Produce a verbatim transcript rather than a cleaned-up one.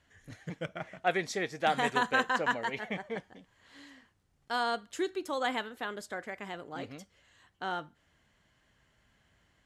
I've inserted that middle bit, don't worry. uh, truth be told, I haven't found a Star Trek I haven't liked. Mm-hmm. Uh,